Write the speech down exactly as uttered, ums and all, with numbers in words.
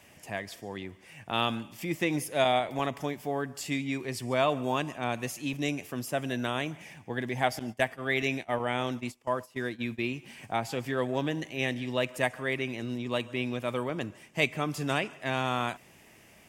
tags for you. Um, a few things uh, I want to point forward to you as well. One, uh, this evening from seven to nine, we're going to be have some decorating around these parts here at U B. Uh, so if you're a woman and you like decorating and you like being with other women, hey, come tonight. Uh,